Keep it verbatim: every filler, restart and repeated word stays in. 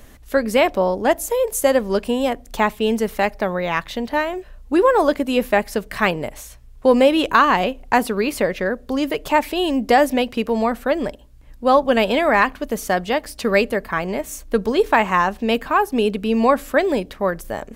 For example, let's say instead of looking at caffeine's effect on reaction time, we want to look at the effects of kindness. Well, maybe I, as a researcher, believe that caffeine does make people more friendly. Well, when I interact with the subjects to rate their kindness, the belief I have may cause me to be more friendly towards them.